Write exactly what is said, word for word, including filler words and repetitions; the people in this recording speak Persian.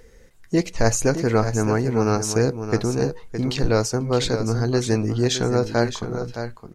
یک تحصیلات راهنمایی مناسب بدون اینکه لازم باشد محل زندگیشان را ترک کنند.